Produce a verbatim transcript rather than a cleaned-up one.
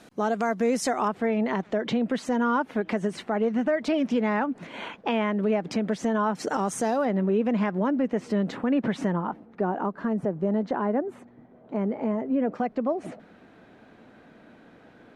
A lot of our booths are offering at thirteen percent off because it's Friday the thirteenth, you know, and we have ten percent off also, and we even have one booth that's doing twenty percent off. Got all kinds of vintage items and, and you know, collectibles.